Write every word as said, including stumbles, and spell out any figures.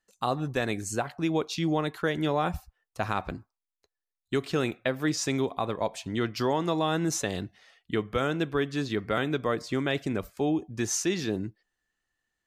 other than exactly what you want to create in your life to happen. You're killing every single other option. You're drawing the line in the sand. You're burning the bridges. You're burning the boats. You're making the full decision